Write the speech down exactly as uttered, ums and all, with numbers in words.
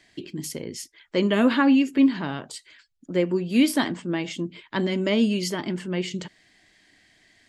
weaknesses. They know how you've been hurt. They will use that information, and they may use that information to